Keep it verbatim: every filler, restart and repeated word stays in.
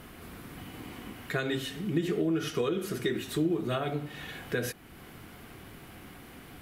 kann ich nicht ohne Stolz, das gebe ich zu, sagen, dass